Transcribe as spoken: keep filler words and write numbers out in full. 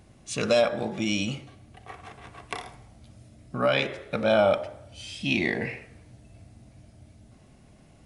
So that will be right about here.